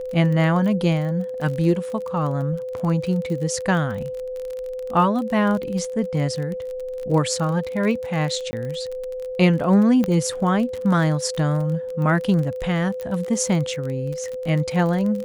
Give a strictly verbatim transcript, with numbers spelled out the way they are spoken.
and now and again a beautiful column pointing to the sky. All about is the desert or solitary pastures, and only this white milestone marking the path of the centuries and telling